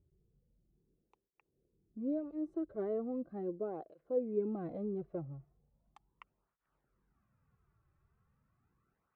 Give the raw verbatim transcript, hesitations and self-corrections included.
Wiem nsakraeɛ ho nkaebɔ a ɛfa wiem a ɛnyɛ fɛ ho.